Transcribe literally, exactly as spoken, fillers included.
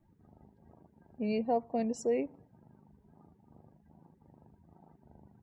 You need help going to sleep?